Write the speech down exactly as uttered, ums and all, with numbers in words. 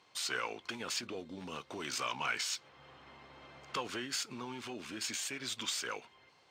céu tenha sido alguma coisa a mais. Talvez não envolvesse seres do céu,